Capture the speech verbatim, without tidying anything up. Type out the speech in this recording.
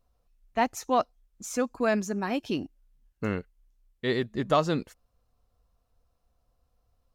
That's what silkworms are making. Hmm. It, it doesn't